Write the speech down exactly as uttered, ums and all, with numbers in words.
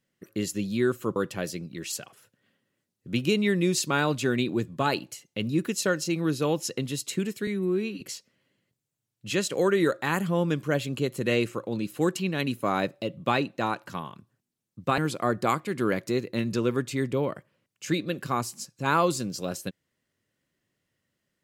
is the year for prioritizing yourself. Begin your new smile journey with Byte, and you could start seeing results in just two to three weeks. Just order your at-home impression kit today for only fourteen ninety-five dollars at byte dot com. Byters are doctor-directed and delivered to your door. Treatment costs thousands less than